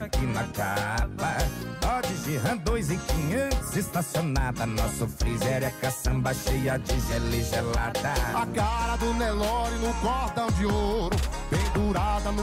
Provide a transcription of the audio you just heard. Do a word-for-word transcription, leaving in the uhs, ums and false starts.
aqui na capa. Dodge Ram dois mil e quinhentos estacionada. Nosso freezer é caçamba cheia de gelo e gelada. A cara do Nelore no cordão de ouro, pendurada no